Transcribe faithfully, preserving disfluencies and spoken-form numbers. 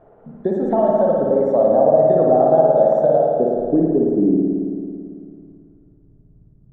This is how I set up the baseline. Now what I did around that is I set up this frequency